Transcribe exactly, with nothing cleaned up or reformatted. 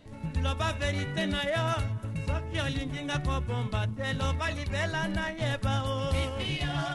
Loba verite na yo soki olinginga kobomba te loba libela na yeba o